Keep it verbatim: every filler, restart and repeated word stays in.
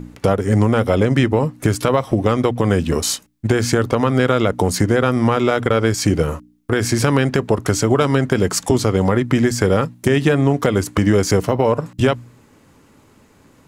en una gala en vivo que estaba jugando con ellos. De cierta manera la consideran mala agradecida, precisamente porque seguramente la excusa de Mary Pili será que ella nunca les pidió ese favor y a